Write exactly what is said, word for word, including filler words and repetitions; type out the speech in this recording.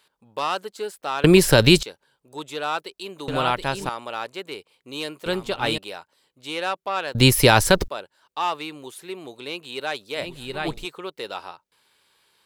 बाद इच सतारमीं सदी च गुजरात हिंदू मराठा सामराज्य दे नियंत्रण च आई गेआ, जेह्‌ड़ा भारत दी सियासत पर हावी मुस्लिम मुगलें गी र्हाइयै उट्ठी खड़ोते दा हा।